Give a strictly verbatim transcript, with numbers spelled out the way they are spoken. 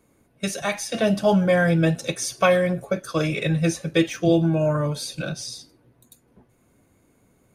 His accidental merriment expiring quickly in his habitual moroseness.